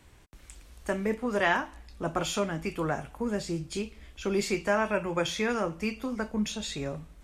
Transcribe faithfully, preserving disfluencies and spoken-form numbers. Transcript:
També podrà la persona titular que ho desitgi sol·licitar la renovació del títol de concessió.